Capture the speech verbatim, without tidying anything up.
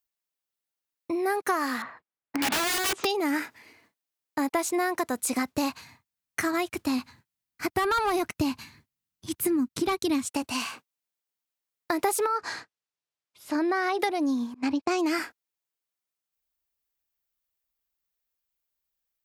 なんか羨ましいな。私なんかと違って可愛くて頭も良くていつもキラキラしてて、私もそんなアイドルになりたいな。